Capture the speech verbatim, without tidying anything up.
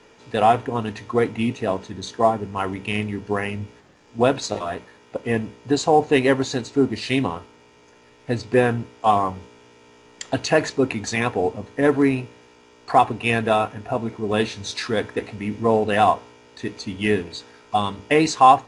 that I've gone into great detail to describe in my Regain Your Brain website. And this whole thing, ever since Fukushima, has been um, a textbook example of every propaganda and public relations trick that can be rolled out to, to use. Um, Ace Hoffman